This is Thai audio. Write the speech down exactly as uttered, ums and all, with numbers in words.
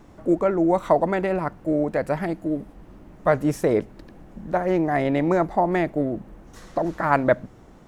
กูก็รู้ว่าเขาก็ไม่ได้รักกูแต่จะให้กูปฏิเสธได้ยังไงในเมื่อพ่อแม่กูต้องการแบบ